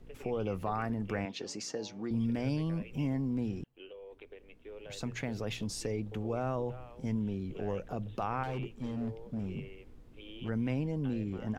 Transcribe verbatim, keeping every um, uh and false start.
for the vine and branches. He says, remain in me. Or some translations say, dwell in me, or abide in me. Remain in me, and